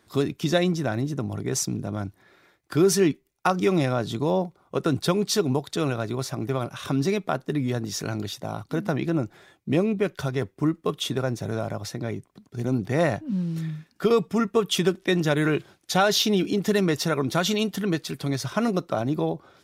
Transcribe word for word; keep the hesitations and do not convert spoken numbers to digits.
그 기자인지도 아닌지도 모르겠습니다만 그것을 악용해가지고 어떤 정치적 목적을 가지고 상대방을 함정에 빠뜨리기 위한 짓을 한 것이다. 그렇다면 이거는 명백하게 불법 취득한 자료다라고 생각이 드는데 음. 그 불법 취득된 자료를 자신이 인터넷 매체라 그러면 자신이 인터넷 매체를 통해서 하는 것도 아니고